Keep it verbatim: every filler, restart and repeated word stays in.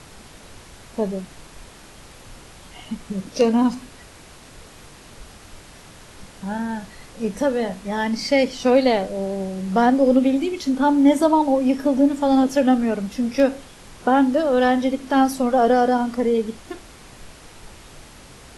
Tabii. Canım. Ha, e, tabii yani şey şöyle e, ben de onu bildiğim için tam ne zaman o yıkıldığını falan hatırlamıyorum. Çünkü ben de öğrencilikten sonra ara ara Ankara'ya gittim.